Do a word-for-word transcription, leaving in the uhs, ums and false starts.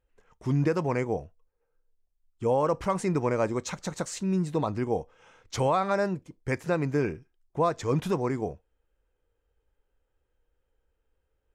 군대도 보내고 여러 프랑스인도 보내가지고 착착착 식민지도 만들고 저항하는 베트남인들과 전투도 벌이고